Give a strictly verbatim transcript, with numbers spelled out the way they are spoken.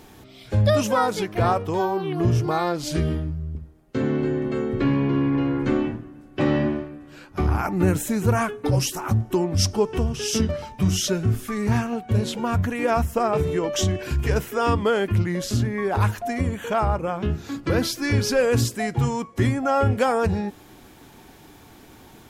τους βάζει κάτω όλους μαζί. Αν έρθει δράκος θα τον σκοτώσει, τους εφιάλτες μακριά θα διώξει και θα με κλείσει αχ τη χαρά μες στη ζέστη του την αγκάνη.